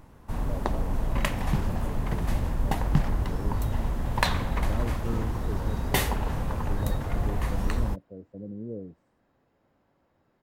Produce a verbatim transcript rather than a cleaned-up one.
For so many years.